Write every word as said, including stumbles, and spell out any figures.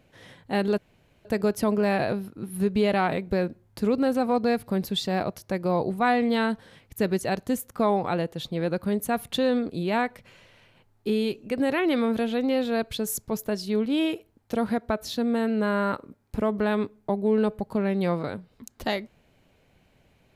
Dlatego ciągle wybiera jakby trudne zawody, w końcu się od tego uwalnia, chce być artystką, ale też nie wie do końca w czym i jak. I generalnie mam wrażenie, że przez postać Julii trochę patrzymy na problem ogólnopokoleniowy. Tak.